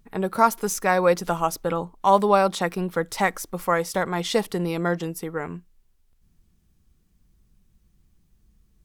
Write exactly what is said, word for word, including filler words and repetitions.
and across the skyway to the hospital, all the while checking for texts before I start my shift in the emergency room.